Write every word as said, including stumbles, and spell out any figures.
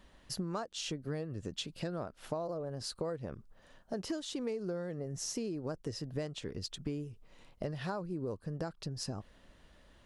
is much chagrined that she cannot follow and escort him, until she may learn and see what this adventure is to be, and how he will conduct himself.